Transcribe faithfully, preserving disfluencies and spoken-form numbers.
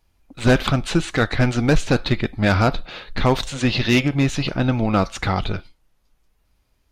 Seit Franziska kein Semesterticket mehr hat, kauft sie sich regelmäßig eine Monatskarte.